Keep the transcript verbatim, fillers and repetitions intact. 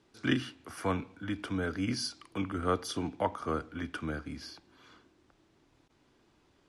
Östlich von Litoměřice und gehört zum Okres Litoměřice.